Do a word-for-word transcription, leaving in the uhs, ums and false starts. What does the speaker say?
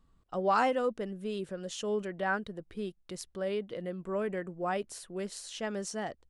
A wide-open V from the shoulder down to the peak displayed an embroidered white Swiss chemisette,